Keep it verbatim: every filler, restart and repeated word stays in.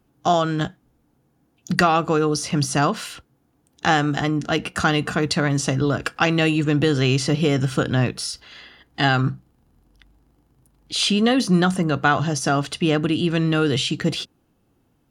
on Gargoyles himself, um, and like kind of quote her and say, look, I know you've been busy, so here are the footnotes. Um, she knows nothing about herself to be able to even know that she could